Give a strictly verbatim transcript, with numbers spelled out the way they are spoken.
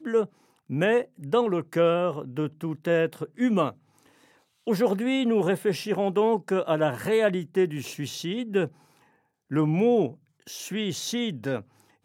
mais dans le cœur de tout être humain. Aujourd'hui, nous réfléchirons donc à la réalité du suicide. Le mot « suicide »